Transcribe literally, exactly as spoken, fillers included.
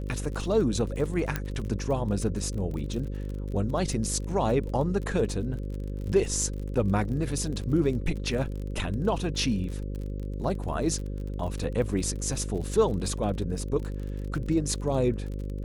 At the close of every act of the dramas of this Norwegian, one might inscribe on the curtain, "This, the magnificent moving picture, cannot achieve." Likewise, after every successful film described in this book could be inscribed,